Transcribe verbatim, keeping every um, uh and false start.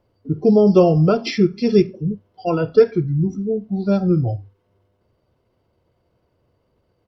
Le commandant Mathieu Kérékou prend la tête du nouveau gouvernement.